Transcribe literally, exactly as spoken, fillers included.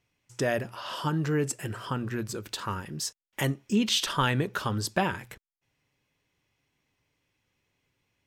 dead hundreds and hundreds of times, and each time it comes back.